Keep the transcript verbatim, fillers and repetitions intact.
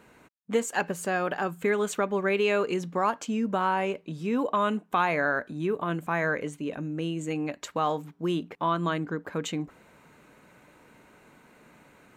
This episode of Fearless Rebel Radio is brought to you by You on Fire. You on Fire is the amazing twelve-week online group coaching